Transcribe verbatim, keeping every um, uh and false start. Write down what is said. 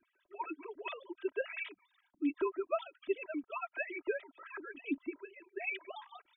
What in the world today? We talk about getting them back there going for one hundred eighty million name marks.